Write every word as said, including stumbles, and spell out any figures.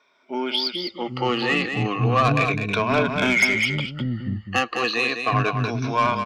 Aussi opposé aux lois électorales injustes, imposées par le pouvoir